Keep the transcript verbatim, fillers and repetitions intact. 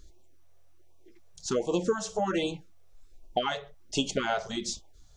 So for the first forty, I teach my athletes